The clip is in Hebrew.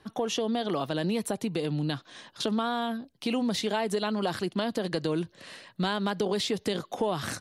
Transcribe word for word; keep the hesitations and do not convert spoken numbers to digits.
הקול שאומר לו, אבל אני יצאתי באמונה. עכשיו מה, כאילו משאירה את זה לנו להחליט, מה יותר גדול? מה, מה דורש יותר כוח?